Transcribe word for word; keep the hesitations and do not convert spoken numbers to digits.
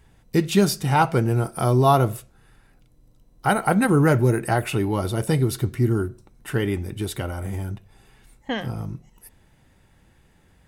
It just happened in a, a lot of, I don't, I've never read what it actually was. I think it was computer trading that just got out of hand. Hmm. Um,